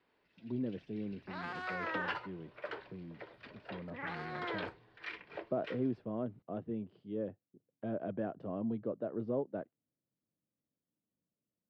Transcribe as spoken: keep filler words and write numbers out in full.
we never see anything like do we? We saw nothing like that. But he was fine. I think, yeah, uh, about time we got that result. That